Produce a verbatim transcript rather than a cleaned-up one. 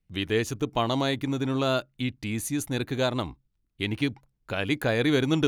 വിദേശത്ത് പണം അയക്കുന്നതിനുള്ള ഈ ടി. സി. എസ് നിരക്ക് കാരണം എനിക്ക് കലി കയറി വരുന്നുണ്ട്.